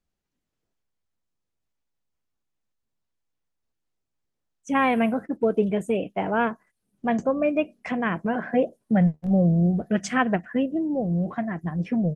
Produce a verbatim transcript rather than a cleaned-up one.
ใช่มันก็คือโปรตีนเกษตรแต่ว่ามันก็ไม่ได้ขนาดว่าเฮ้ยเหมือนหมูรสชาติแบบเฮ้ยนี่หมูขนาดนั้นคือหมู